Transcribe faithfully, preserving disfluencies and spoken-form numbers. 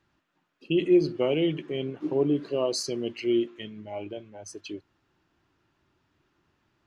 He is buried in Holy Cross Cemetery in Malden, Massachusetts.